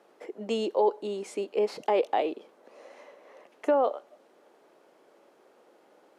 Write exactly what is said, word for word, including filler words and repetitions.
D O E C H I I ก็